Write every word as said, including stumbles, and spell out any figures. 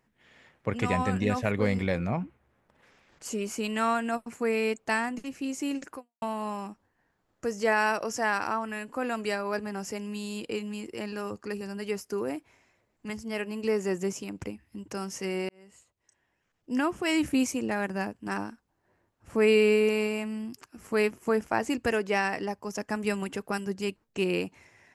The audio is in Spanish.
porque ya No, no entendías algo de inglés, fue, ¿no? sí, sí, no, no fue tan difícil como, pues ya, o sea, aún en Colombia o al menos en mi, en mi, en los colegios donde yo estuve, me enseñaron inglés desde siempre. Entonces, no fue difícil, la verdad, nada. Fue, mm, fue, fue fácil, pero ya la cosa cambió mucho cuando llegué